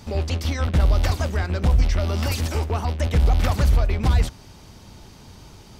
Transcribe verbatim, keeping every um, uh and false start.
Multi-tiered pillar, telegram, the movie trailer leaked. Well, hope they give up your miss, buddy, my